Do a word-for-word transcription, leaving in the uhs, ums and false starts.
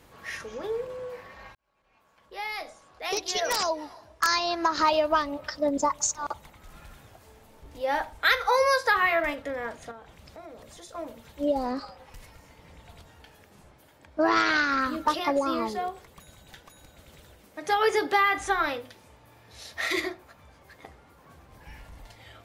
Swing. Yes, thank Did you. Did you know I am a higher rank than Zaxxot? Yep, I'm almost a higher rank than Zaxxot. Almost, just almost. Yeah. Wow, you can't see yourself? That's always a bad sign.